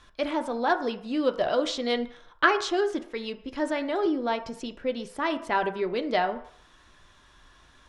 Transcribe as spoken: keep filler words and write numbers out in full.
It has a lovely view of the ocean, and I chose it for you because I know you like to see pretty sights out of your window.